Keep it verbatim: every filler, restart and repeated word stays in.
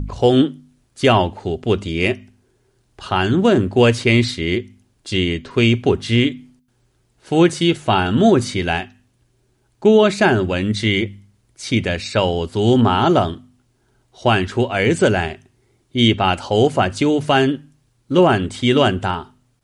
空，叫苦不迭。盘问郭谦时，只推不知。夫妻反目起来，郭善闻之，气得手足麻冷，唤出儿子来，一把头发揪翻，乱踢乱打。